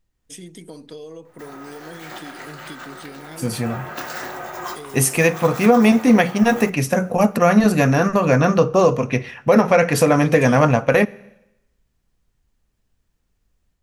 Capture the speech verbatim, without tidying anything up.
City con todos los problemas insti- institucionales. Funciona. Es que Eh, deportivamente, imagínate que estar cuatro años ganando, ganando todo, porque, bueno, fuera que solamente ganaban la Pre.